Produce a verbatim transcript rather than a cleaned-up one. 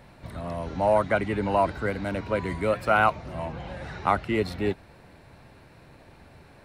Uh, Lamar, got to give them a lot of credit, man. They played their guts out. Um, our kids did.